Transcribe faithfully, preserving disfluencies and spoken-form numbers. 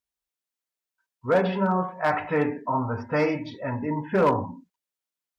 Reginald acted on the stage and in film.